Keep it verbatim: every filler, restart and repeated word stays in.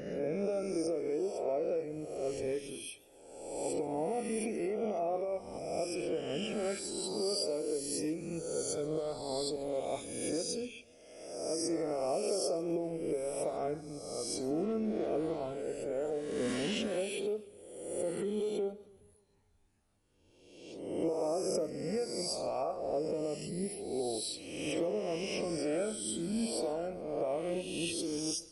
Länder dieser Welt weiterhin alltäglich. Auf der normativen Ebene aber hat sich der Menschenrechtsdiskurs seit dem zehnten Dezember neunzehnhundertachtundvierzig, als die Generalversammlung der Vereinten Nationen die allgemeine Erklärung der Menschenrechte verkündete, global etabliert, und zwar alternativlos. Ich glaube, man muss schon sehr zügig sein, darin nicht zumindest